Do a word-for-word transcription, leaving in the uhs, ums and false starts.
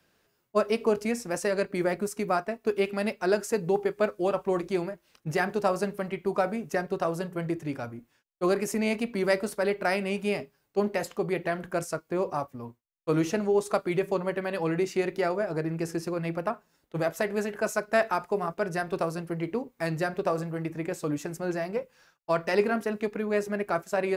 और एक और चीज, वैसे अगर पीवाईक्यूज की बात है तो एक मैंने अलग से दो पेपर और अपलोड किए हुए, jam two thousand twenty two का भी, jam two thousand twenty three का भी। तो अगर किसी ने ये कि पीवाईक्यूज पहले ट्राई नहीं किए हैं तो उन टेस्ट को भी अटेम्प्ट कर सकते हो आप लोग। सॉल्यूशन वो उसका पीडीएफ फॉर्मेट में मैंने ऑलरेडी शेयर किया हुआ है, अगर इनके किसी को नहीं पता तो वेबसाइट विजिट कर सकता है, आपको वहां पर jam two thousand twenty two and jam two thousand twenty three के सॉल्यूशंस मिल जाएंगे। और टेलीग्राम चैनल के ऊपर भी मैंने काफी सारी